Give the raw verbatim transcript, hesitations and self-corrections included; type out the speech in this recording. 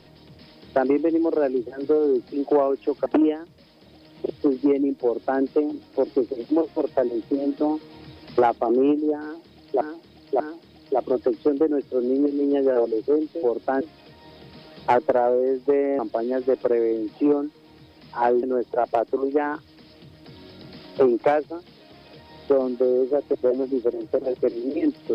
También venimos realizando de cinco a ocho cada día. Esto es bien importante porque seguimos fortaleciendo la familia, la, la, la protección de nuestros niños, niñas y adolescentes, importante a través de campañas de prevención a nuestra patrulla en casa, donde ella tenemos diferentes requerimientos.